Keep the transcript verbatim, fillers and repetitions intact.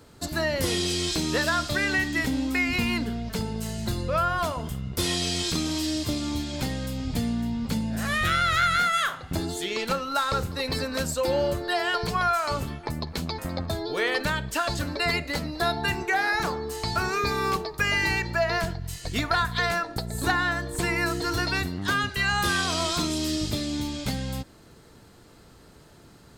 Things that I really didn't mean. Oh, ah! Seen a lot of things in this old damn world. When I touch them, they did nothing, girl. Ooh, baby, here I am, signed, sealed, delivered. I'm yours.